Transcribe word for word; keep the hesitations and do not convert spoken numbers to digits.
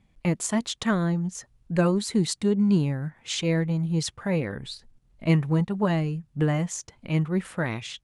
At such times those who stood near shared in his prayers, and went away blessed and refreshed.